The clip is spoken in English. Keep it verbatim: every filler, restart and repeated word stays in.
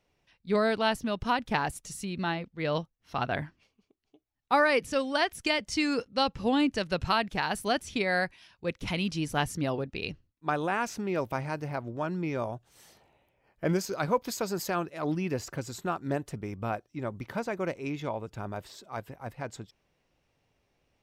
Your Last Meal podcast to see my real father. All right, so let's get to the point of the podcast. Let's hear what Kenny G's last meal would be. My last meal, if I had to have one meal, and this, I hope this doesn't sound elitist because it's not meant to be, but you know, because I go to Asia all the time, I've I've I've had such